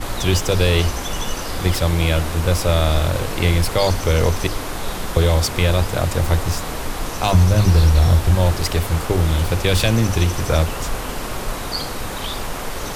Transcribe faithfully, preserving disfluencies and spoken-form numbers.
Utrusta dig liksom med dessa egenskaper, och, det, och jag har spelat det, att jag faktiskt använder den där automatiska funktionen, för att jag känner inte riktigt att